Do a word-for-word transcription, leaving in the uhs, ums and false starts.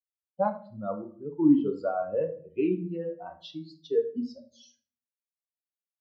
Tak nawuknychu hižo zahe rjenje a čisće pisać.